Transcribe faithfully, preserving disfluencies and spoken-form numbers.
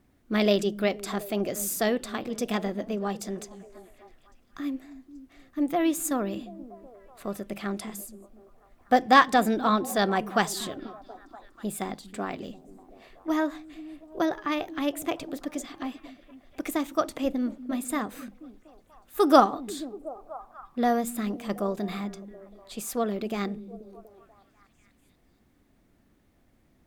My lady gripped her fingers so tightly together that they whitened. I'm... I'm very sorry, faltered the Countess. But that doesn't answer my question, he said dryly. Well, well, I, I expect it was because I... because I forgot to pay them myself. Forgot? Lois sank her golden head. She swallowed again.